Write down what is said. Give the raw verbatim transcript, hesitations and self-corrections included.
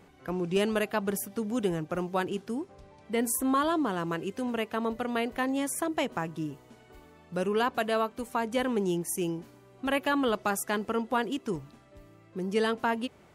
Kemudian mereka bersetubuh dengan perempuan itu, dan semalam-malaman itu mereka mempermainkannya sampai pagi. Barulah pada waktu fajar menyingsing, mereka melepaskan perempuan itu. Menjelang pagi,